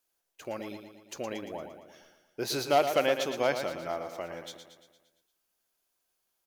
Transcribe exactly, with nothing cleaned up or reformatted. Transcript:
twenty twenty-one. This is not financial advice. I'm not a financial